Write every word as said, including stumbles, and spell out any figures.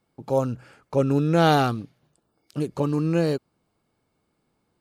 con, con una... con un...